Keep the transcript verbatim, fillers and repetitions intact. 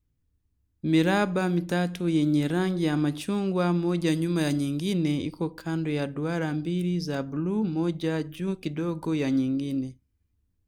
Miraba mitatu yenye rangi ya machungwa moja nyuma ya nyingine iko kando ya duara mbili za blue moja juu kidogo ya nyingine.